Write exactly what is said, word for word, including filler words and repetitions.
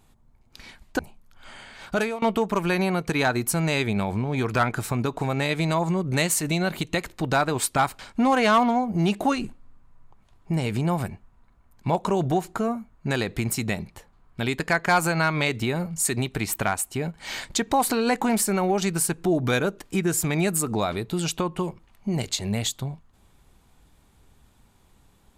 Районното управление на Триадица не е виновно, Йорданка Фандъкова не е виновно, днес един архитект подаде оставка, но реално никой не е виновен. Мокра обувка, нелеп инцидент. Нали така каза една медия с едни пристрастия, че после леко им се наложи да се поуберат и да сменят заглавието, защото не че нещо